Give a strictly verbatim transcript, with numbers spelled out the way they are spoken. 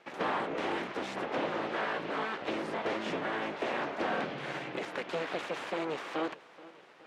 То, что было давно, и заречено кем-то, из таких ощущений суд.